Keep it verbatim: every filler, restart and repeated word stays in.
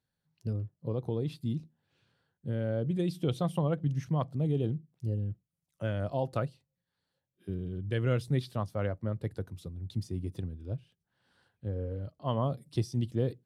Doğru. O da kolay iş değil. Ee, bir de istiyorsan son olarak bir düşme hattına gelelim. Gelelim. Ee, Altay. Ee, devre arasında hiç transfer yapmayan tek takım sanırım. Kimseyi getirmediler. Ee, ama kesinlikle